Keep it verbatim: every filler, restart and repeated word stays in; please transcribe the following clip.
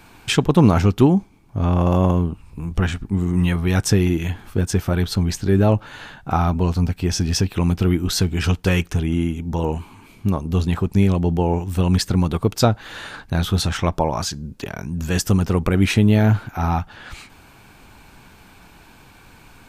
Išiel potom na žltú, uh, viacej, viacej farieb som vystriedal a bol tam taký asi desaťkilometrový úsek žltej, ktorý bol no, dosť nechutný, lebo bol veľmi strmo do kopca. Tam som sa šlapalo asi dvesto metrov prevýšenia a